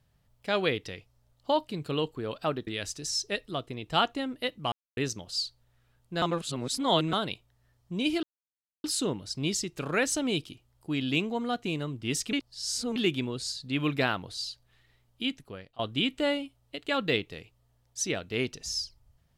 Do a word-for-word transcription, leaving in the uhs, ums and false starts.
Cavete, hoc in colloquio auditi estis, et latinitatem et barbarismos. Nam sumus non mani, nihil sumus nisi tres amici, qui linguam latinum discipit sum ligimus divulgamus, itque audite et gaudete, si audetis.